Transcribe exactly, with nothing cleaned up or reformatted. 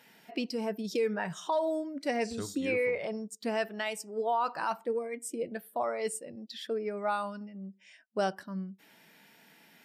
Happy to have you here in my home, to have so you here beautiful. And to have a nice walk afterwards here in the forest and to show you around and welcome.